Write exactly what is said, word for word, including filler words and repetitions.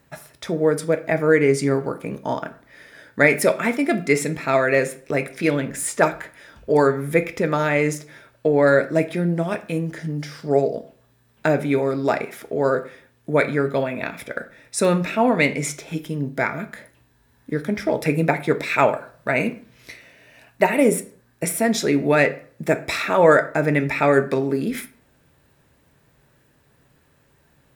towards whatever it is you're working on, right? So I think of disempowered as like feeling stuck or victimized, or like you're not in control of your life or what you're going after. So empowerment is taking back your control, taking back your power, right? That is essentially what the power of an empowered belief